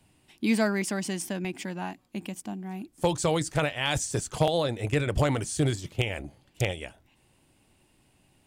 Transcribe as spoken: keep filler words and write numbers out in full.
use our resources to make sure that it gets done right. Folks always kind of ask, just call and, and get an appointment as soon as you can, can't you?